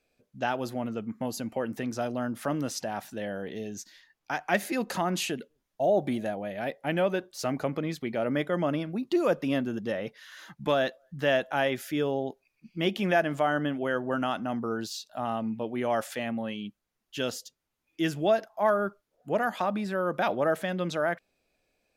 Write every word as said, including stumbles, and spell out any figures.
that was one of the most important things I learned from the staff there is I, I feel cons should all be that way. I, I know that some companies, we got to make our money, and we do at the end of the day, but that I feel making that environment where we're not numbers, um, but we are family just is what our, what our hobbies are about, what our fandoms are actually.